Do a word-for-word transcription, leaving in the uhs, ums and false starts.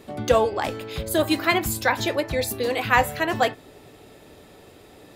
dough-like. So if you kind of stretch it with your spoon, it has kind of like